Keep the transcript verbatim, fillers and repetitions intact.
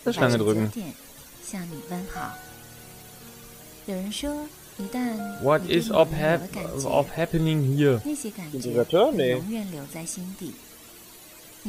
Das lange drücken. What is up hap of happening here? Integrateur? Nee.